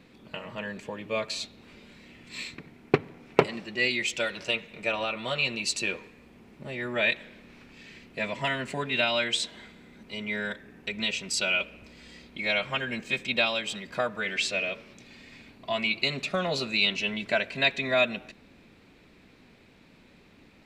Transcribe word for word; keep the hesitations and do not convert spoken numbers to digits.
I don't know, one hundred forty bucks. End of the day, you're starting to think, I got a lot of money in these two. Well, you're right. You have one hundred forty dollars in your ignition setup. You got one hundred fifty dollars in your carburetor setup. On the internals of the engine, you've got a connecting rod and a